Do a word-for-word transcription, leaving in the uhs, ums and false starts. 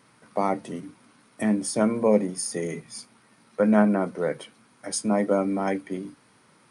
party and somebody says banana bread, a sniper might be